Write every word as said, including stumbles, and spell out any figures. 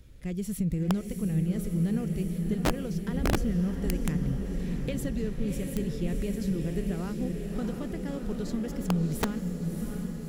Calle sesenta y dos Norte con Avenida Segunda Norte del barrio Los Álamos en el norte de Cali. El servidor policial se dirigía a pie hacia su lugar de trabajo cuando fue atacado por dos hombres que se movilizaban